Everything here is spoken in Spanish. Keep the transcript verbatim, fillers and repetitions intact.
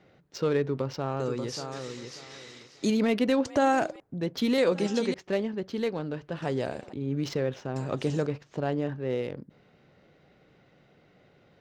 sobre tu pasado y eso. Y dime, ¿qué te gusta de Chile o qué es lo que extrañas de Chile cuando estás allá? Y viceversa, o qué es lo que extrañas de,